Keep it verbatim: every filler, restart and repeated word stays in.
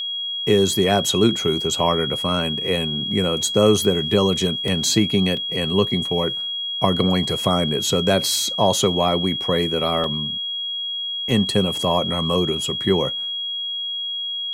is the absolute truth is harder to find. And, you know, it's those that are diligent in seeking it and looking for it are going to find it. So that's also why we pray that our intent of thought and our motives are pure.